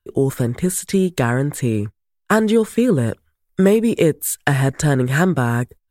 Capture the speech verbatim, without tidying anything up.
authenticity guarantee. And you'll feel it. Maybe it's a head-turning handbag,